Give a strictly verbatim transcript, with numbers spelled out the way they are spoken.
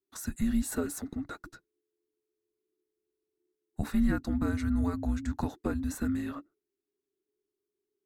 se hérissa à son contact. Ophélia tomba à genoux à gauche du corps pâle de sa mère.